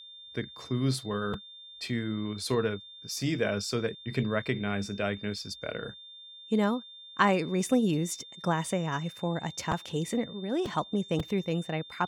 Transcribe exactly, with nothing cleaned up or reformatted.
the clues were to sort of see that so that you can recognize the diagnosis better? You know, I recently used Glass A I for a tough case, and it really helped me think through things that I probably